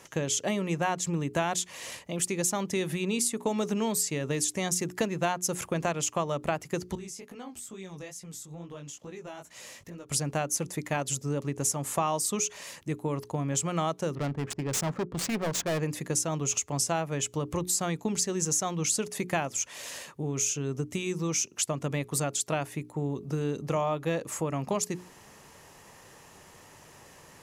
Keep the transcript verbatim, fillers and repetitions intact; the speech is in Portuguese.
em unidades militares. A investigação teve início com uma denúncia da existência de candidatos a frequentar a Escola Prática de Polícia que não possuíam o décimo segundo ano de escolaridade, tendo apresentado certificados de habilitação falsos. De acordo com a mesma nota, durante a investigação foi possível chegar à identificação dos responsáveis pela produção e comercialização dos certificados. Os detidos, que estão também acusados de tráfico de droga, foram constituídos